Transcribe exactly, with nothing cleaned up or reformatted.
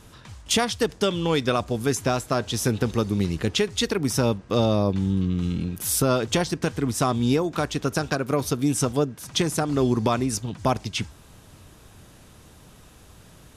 Ce așteptăm noi de la povestea asta ce se întâmplă duminică? Ce, ce trebuie să, uh, să ce așteptări trebuie să am eu ca cetățean care vreau să vin să văd ce înseamnă urbanism participativ?